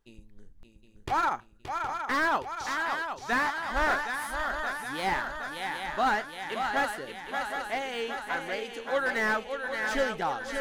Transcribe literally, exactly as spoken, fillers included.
Ah! Ah! Ouch! Ouch! That hurt! That hurt! Yeah, yeah, but impressive. Hey, I'm ready to order now. Chili dog.